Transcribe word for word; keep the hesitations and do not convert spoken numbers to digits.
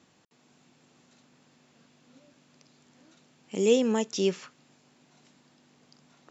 леймотив